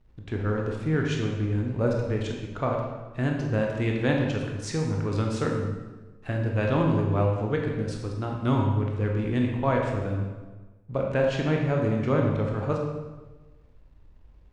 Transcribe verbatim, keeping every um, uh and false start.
To her the fear she would be in lest they should be caught, and that the advantage of concealment was uncertain, and that only while the wickedness was not known would there be any quiet for them, but that she might have the enjoyment of her husband.